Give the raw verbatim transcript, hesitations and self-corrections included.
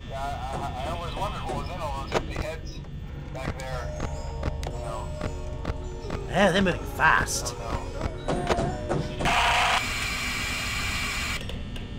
Yeah, I, I always wondered what was in all those empty heads back there. You know. Yeah, they're moving fast. Oh, no.